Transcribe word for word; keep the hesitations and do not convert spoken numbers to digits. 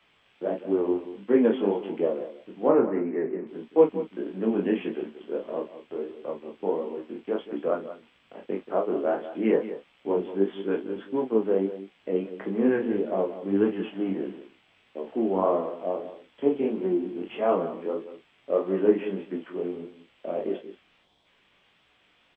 that will bring us all together. One of the uh, important new initiatives uh, of, uh, of the forum, which was just begun, I think, probably last year, was this uh, this group of a, a community of religious leaders uh, who are uh, taking the, the challenge of, of relations between uh,